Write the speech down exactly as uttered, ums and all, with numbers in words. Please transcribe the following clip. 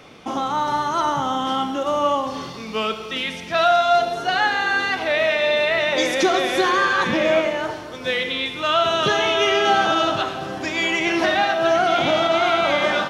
I know, but these cuts I have, these cuts I have, they need love, they need love, they need love.